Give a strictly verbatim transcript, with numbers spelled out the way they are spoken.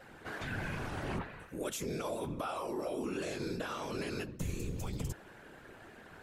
What you know about rolling down in the deep when you